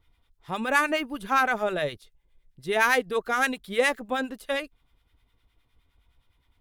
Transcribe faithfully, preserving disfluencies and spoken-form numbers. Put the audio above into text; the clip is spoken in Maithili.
हमरा नहि बुझा रहल अछि जे आइ दोकान किएक बन्द छैक।